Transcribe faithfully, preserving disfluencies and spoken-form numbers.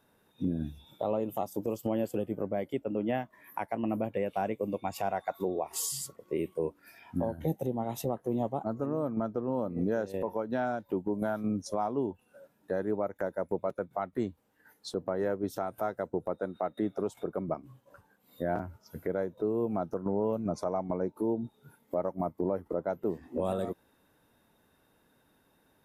Nah, kalau infrastruktur semuanya sudah diperbaiki, tentunya akan menambah daya tarik untuk masyarakat luas seperti itu. Nah. Oke, terima kasih waktunya Pak. Matur nuwun, matur nuwun. Ya, yes, pokoknya dukungan selalu dari warga Kabupaten Pati supaya wisata Kabupaten Pati terus berkembang. Ya, saya kira itu. Matur nuwun. Assalamualaikum warahmatullahi wabarakatuh. Waalaikumsalam.